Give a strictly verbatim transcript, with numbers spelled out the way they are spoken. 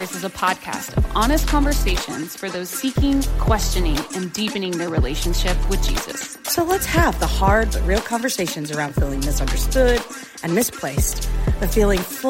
This is a podcast of honest conversations for those seeking, questioning, and deepening their relationship with Jesus. So let's have the hard but real conversations around feeling misunderstood and misplaced, but feeling full